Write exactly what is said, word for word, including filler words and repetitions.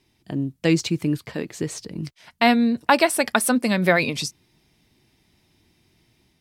and those two things coexisting? Um, I guess like something I'm very interested